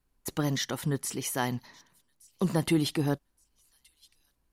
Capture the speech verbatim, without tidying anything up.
Brennstoff nützlich sein. Und natürlich gehört